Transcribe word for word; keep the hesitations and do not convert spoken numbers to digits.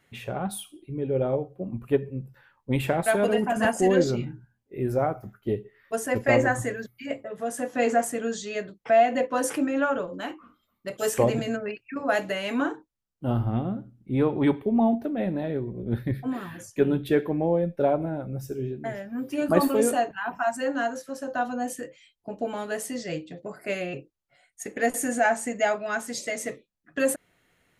inchaço e melhorar o pulmão, porque o inchaço era a última coisa. Para poder fazer a cirurgia. Né? Exato, porque... Você fez tava... a cirurgia, você fez a cirurgia do pé depois que melhorou, né? Depois Só que diminuiu de... o edema. Aham, uhum. e, o, e o pulmão também, né? Eu... Pulmão, porque eu não tinha como entrar na, na cirurgia. É, não tinha Mas como foi... você dar, fazer nada se você estava com o pulmão desse jeito, porque se precisasse de alguma assistência,